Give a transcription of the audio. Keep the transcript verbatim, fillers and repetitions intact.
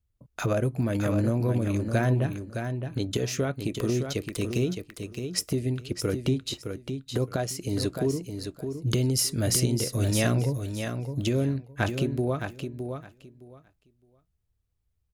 abarukumanywa munonga omuri Uganda ni Joshua Kiprui Cheptegei, Stephen Kiprotich, Dorcas Inzukuru, Dennis Masinde Onyango, John Akibwa,